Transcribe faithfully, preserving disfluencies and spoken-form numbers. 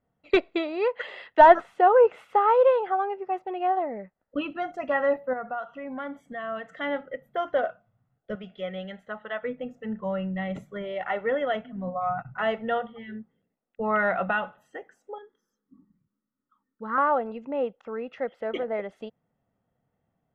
That's so exciting. How long have you guys been together? We've been together for about three months now. It's kind of, it's still the the beginning and stuff, but everything's been going nicely. I really like him a lot. I've known him for about six months. Wow, and you've made three trips over there to see